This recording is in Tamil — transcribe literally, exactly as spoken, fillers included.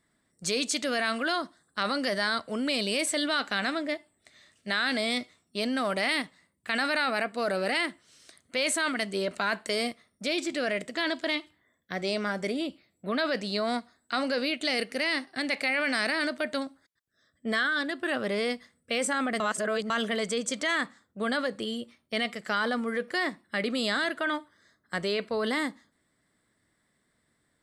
ஜெயிச்சுட்டு வராங்களோ அவங்க தான் உண்மையிலேயே செல்வாக்கானவங்க. நான் என்னோட கணவராக வரப்போகிறவரை பேசாமடந்தையை பார்த்து ஜெயிச்சுட்டு வர இடத்துக்கு அனுப்புகிறேன். அதே மாதிரி குணவதியும் அவங்க வீட்டில் இருக்கிற அந்த கிழவனாரை அனுப்பட்டும். நான் அனுப்புகிறவர் பேசாமட மால்களை ஜெயிச்சிட்டா குணவதி எனக்கு காலம் முழுக்க அடிமையாக இருக்கணும். அதே போல்